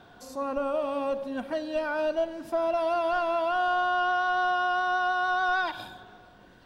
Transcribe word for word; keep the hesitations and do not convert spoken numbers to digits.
الصلاة حي على الفلاح.